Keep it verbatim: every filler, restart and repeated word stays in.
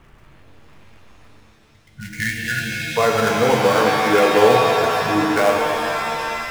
five hundred millibar, we'll see that low, smooth top.